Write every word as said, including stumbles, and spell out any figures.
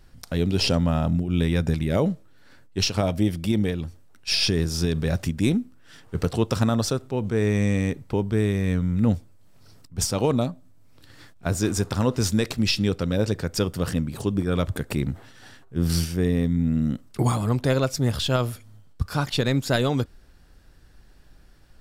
היום זה שם מול יד אליהו, יש לך אביב ג' שזה בעתידים, ופתחו תחנה נוספת פה ב... פה ב... נו, בשרונה, אז זה, זה תחנות הזנק משניות, על מנת לקצר טווחים, בייחוד בגלל הפקקים. ו... וואו, אני לא מתאר לעצמי עכשיו פקק של אמצע היום,